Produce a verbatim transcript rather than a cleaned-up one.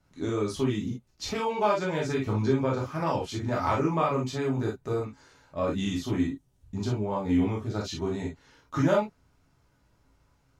그 소위 채용 과정에서의 경쟁 과정 하나 없이 그냥 아름아름 채용됐던 어, 이 소위 인천공항의 용역회사 직원이 그냥